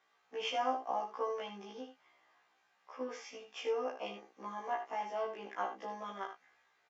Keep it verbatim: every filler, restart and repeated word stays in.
Michelle Olcomendy Khoo Swee Chiow and Muhamad Faisal Bin Abdul Manap